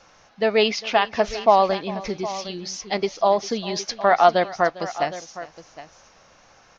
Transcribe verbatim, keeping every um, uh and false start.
The racetrack has fallen into disuse and is also used for other purposes.